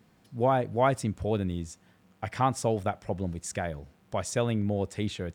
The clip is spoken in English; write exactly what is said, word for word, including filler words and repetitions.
why why it's important is I can't solve that problem with scale. By selling more t-shirts